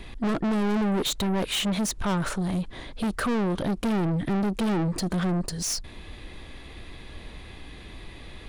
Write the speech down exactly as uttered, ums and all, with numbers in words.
Not knowing in which direction his path lay, he called again and again to the hunters.